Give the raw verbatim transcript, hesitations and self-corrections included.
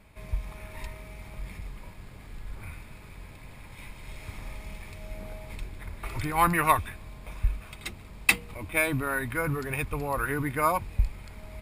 Okay, arm your hook. Okay, very good. We're going to hit the water. Here we go.